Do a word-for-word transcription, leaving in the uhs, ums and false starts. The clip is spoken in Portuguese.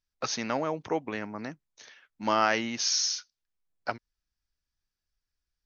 assim, não é um problema, né, mas